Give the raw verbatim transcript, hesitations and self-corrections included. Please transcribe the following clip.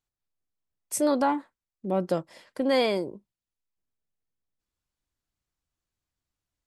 친오다? 맞아. 근데